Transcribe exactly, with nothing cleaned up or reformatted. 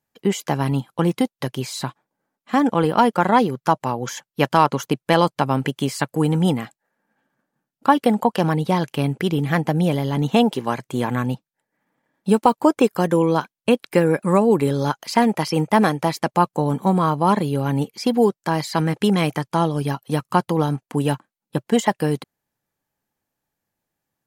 Ystäväni oli tyttökissa. Hän oli aika raju tapaus ja taatusti pelottavampi kissa kuin minä. Kaiken kokemani jälkeen pidin häntä mielelläni henkivartijanani. Jopa kotikadulla Edgar Roadilla säntäsin tämän tästä pakoon omaa varjoani sivuuttaessamme pimeitä taloja ja katulamppuja ja pysäköity